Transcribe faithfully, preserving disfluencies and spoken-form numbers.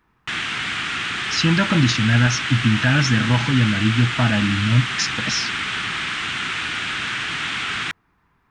siendo acondicionadas y pintadas de rojo y amarillo para el Limón Express.